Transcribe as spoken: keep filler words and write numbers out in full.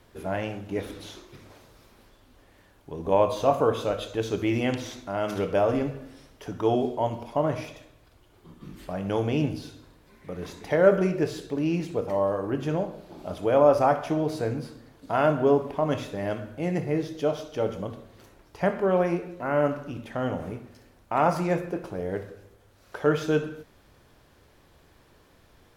divine gifts. Will God suffer such disobedience and rebellion to go unpunished? By no means, but is terribly displeased with our original as well as actual sins, and will punish them in his just judgment, temporally and eternally, as he hath declared, cursed